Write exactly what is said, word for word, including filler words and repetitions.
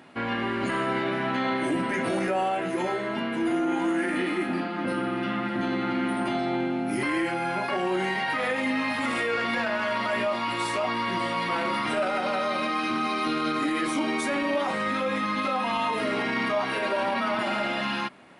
Umpikujaan joutuin, en oikein vieläkään mä jaksa ymmärtää Jeesuksen lahjoittamaa uutta elämää.